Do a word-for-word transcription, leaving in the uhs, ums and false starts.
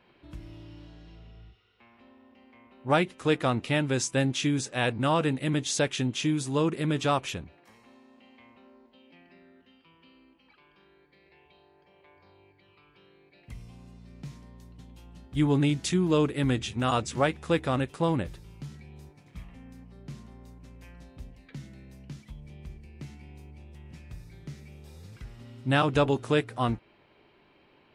Right-click on canvas, then choose Add Node in Image section, choose Load Image option. You will need two load image nodes. Right-click on it, clone it. Now double-click on